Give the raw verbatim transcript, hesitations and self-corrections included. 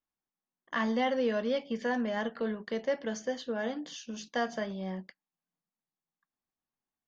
Alderdi horiek izan beharko lukete prozesuaren sustatzaileak.